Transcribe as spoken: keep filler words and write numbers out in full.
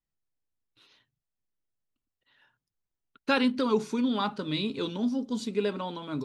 Cara, então, eu fui num lá também, eu não vou conseguir lembrar o nome